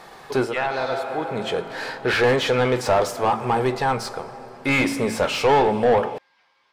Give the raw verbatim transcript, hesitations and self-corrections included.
Израиля распутничать с женщинами царства Моавитянского. И снисошел мор